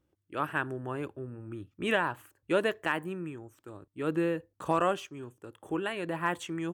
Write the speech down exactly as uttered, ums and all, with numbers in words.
یا حمومای عمومی میرفت، یاد قدیم میافتاد، یاد کاراش میافتاد، کلا یاد هر چی میافتاد